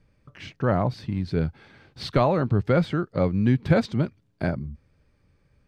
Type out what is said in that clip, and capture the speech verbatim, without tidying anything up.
Strauss. He's a scholar and professor of New Testament at